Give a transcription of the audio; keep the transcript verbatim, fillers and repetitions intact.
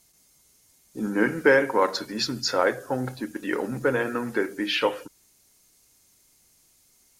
In Nürnberg war zu diesem Zeitpunkt über die Umbenennung der Bischof